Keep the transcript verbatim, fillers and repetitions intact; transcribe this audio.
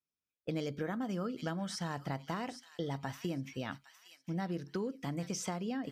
En el programa de hoy vamos a tratar la paciencia, una virtud tan necesaria y